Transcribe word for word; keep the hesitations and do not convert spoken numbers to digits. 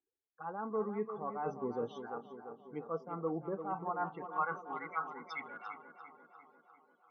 قلم رو روی کاغذ گذاشتم. میخواستم به او بفهمانم که کار فوری و قوطی دارم.